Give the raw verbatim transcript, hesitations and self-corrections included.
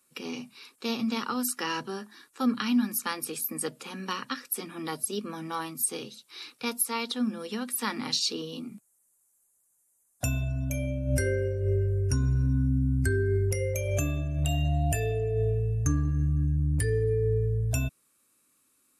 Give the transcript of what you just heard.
der in der Ausgabe vom einundzwanzigsten September achtzehnhundertsiebenundneunzig der Zeitung New York Sun erschien.